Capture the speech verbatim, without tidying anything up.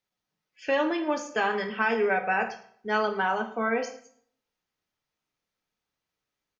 Filming was done in Hyderabad, Nallamala forests.